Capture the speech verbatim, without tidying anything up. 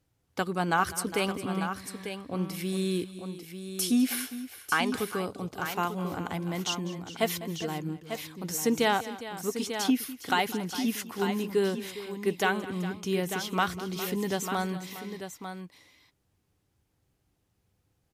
darüber nachzudenken und wie, und wie tief Eindrücke und Erfahrungen an einem Menschen heften bleiben. Und es sind ja wirklich tiefgreifende, tiefgründige Gedanken, die er sich macht. Und ich finde, dass man